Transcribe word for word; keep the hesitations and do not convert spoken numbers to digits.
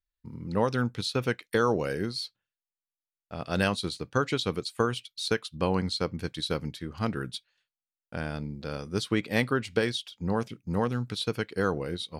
Northern Pacific Airways uh, announces the purchase of its first six Boeing seven fifty-seven two hundreds. And uh, this week, Anchorage-based North, Northern Pacific Airways, a